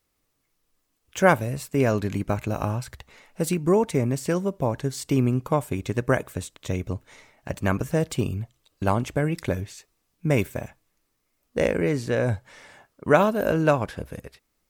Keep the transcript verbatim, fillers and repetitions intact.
Travis, the elderly butler asked, as he brought in a silver pot of steaming coffee to the breakfast table at number thirteen, Lanchbury Close, Mayfair. "There is, uh, rather a lot of it.